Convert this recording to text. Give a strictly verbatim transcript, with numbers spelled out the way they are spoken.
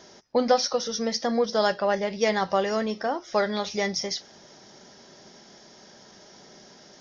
Un dels cossos més temuts de la cavalleria napoleònica foren els llancers.